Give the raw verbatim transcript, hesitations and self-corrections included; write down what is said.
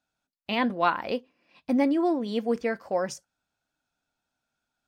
and why, and then you will leave with your course